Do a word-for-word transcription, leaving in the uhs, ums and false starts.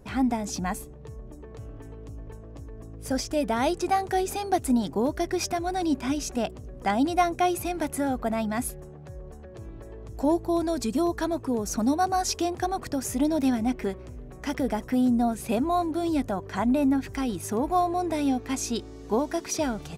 判断します。そして第一段階選抜に合格した者に対して第二段階選抜を行います。高校の授業科目をそのまま試験科目とするのではなく、各学院の専門分野と関連の深い総合問題を課し、合格者を決